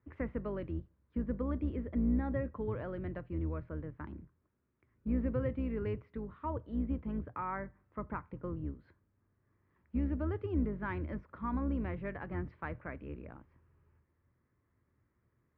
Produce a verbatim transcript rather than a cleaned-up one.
Accessibility. Usability is another core element of universal design. Usability relates to how easy things are for practical use. Usability in design is commonly measured against five criteria.